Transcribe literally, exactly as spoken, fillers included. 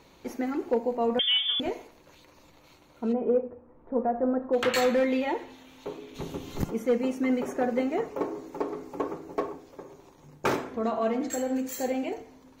इसमें हम cocoa powder लेंगे। हमने एक छोटा चम्मच कोको पाउडर लिया, इसे भी इसमें मिक्स कर देंगे। थोड़ा ऑरेंज कलर मिक्स करेंगे।